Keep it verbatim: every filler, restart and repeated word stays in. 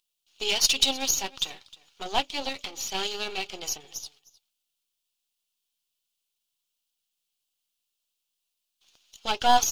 The estrogen receptor, molecular and cellular mechanisms. Like all